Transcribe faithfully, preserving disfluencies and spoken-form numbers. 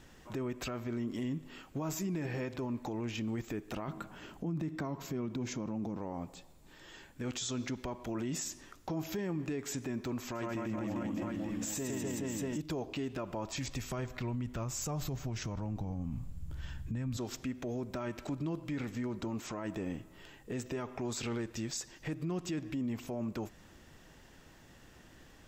they were traveling in was in a head-on collision with a truck on the Kalkfeld-Oshorongo Road. The Ochizonjupa police confirmed the accident on Friday morning, saying it occurred about fifty-five kilometers south of Oshorongo. Names of people who died could not be revealed on Friday, as their close relatives had not yet been informed of